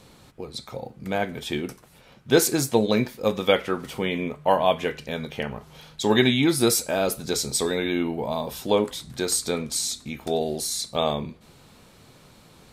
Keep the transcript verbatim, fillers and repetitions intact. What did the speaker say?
what is it called? Magnitude. This is the length of the vector between our object and the camera. So we're going to use this as the distance. So we're going to do uh, float distance equals um,